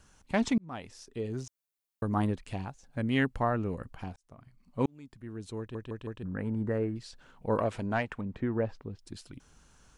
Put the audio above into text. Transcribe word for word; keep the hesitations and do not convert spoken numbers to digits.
Catching mice is, reminded Cat, a mere parlour pastime, only to be resorted to in rainy days, or of a night when too restless to sleep.